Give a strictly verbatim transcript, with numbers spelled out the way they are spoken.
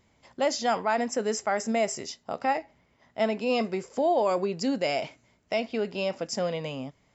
Let's jump right into this first message, okay? And again, before we do that, thank you again for tuning in.